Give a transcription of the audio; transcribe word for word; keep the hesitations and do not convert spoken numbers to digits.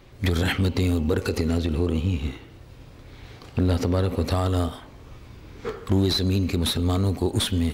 जो रहमतें और बरकतें नाजिल हो रही हैं, अल्लाह तबारक व तआला रूए ज़मीन के मुसलमानों को उसमें